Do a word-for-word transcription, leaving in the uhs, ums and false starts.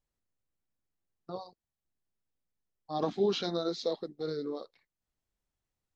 اه، معرفوش، انا لسه واخد بالي دلوقتي.